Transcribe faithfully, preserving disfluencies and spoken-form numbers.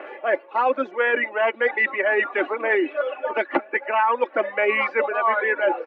Like, how does wearing red make me behave differently? The, the ground looked amazing with everything red.